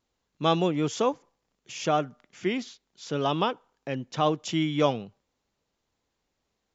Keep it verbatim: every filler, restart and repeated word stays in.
Mahmood Yusof, Shaffiq Selamat and Chow Chee Yong